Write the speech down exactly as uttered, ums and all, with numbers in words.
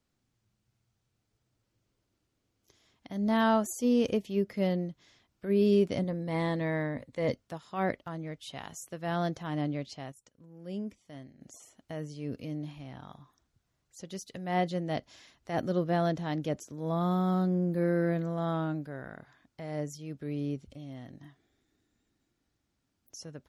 And now see if you can breathe in a manner that the heart on your chest, the Valentine on your chest, lengthens as you inhale. So just imagine that that little Valentine gets longer and longer as you breathe in. So the